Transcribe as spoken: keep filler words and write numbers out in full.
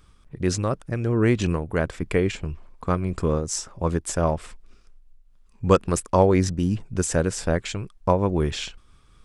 It is not an original gratification coming to us of itself, but must always be the satisfaction of a wish.